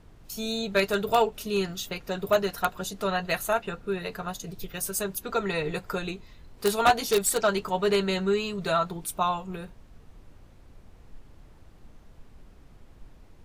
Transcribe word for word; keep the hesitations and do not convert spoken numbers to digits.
Puis, ben, t'as le droit au clinch. Fait que t'as le droit de te rapprocher de ton adversaire. Puis un peu, euh, comment je te décrirais ça? C'est un petit peu comme le, le collet. T'as sûrement déjà vu ça dans des combats d'M M A ou dans d'autres sports, là.